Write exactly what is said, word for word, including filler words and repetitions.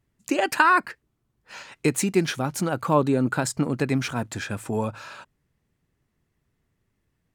Der Tag! Er zieht den schwarzen Akkordeonkasten unter dem Schreibtisch hervor.